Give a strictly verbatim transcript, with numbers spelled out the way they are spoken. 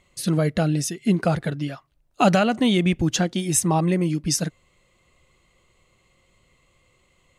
सुनवाई टालने से इनकार कर दिया। अदालत ने यह भी पूछा कि इस मामले में यूपी सरकार